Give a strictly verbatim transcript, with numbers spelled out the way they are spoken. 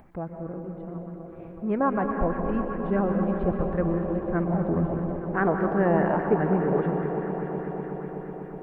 Plakú rodičov. Nemá mať pocit, že ho rodičia potrebujú sám odložiť. Áno, toto je asi veľmi dôležité.